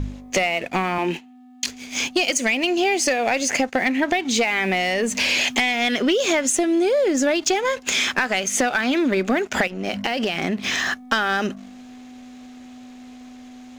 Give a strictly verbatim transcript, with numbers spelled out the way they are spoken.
that, um, yeah, it's raining here, so I just kept her in her pajamas. And we have some news, right, Gemma? Okay, so I am reborn pregnant again. Um,